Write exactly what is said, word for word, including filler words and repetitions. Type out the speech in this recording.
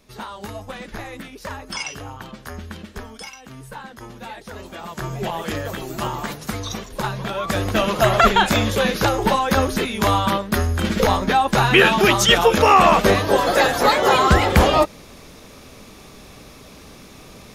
唱我会陪你晒太阳，不带雨伞，不带手表，不慌也不忙，翻个跟头和平进水，生活有希望，忘掉烦恼，面对疾风吧！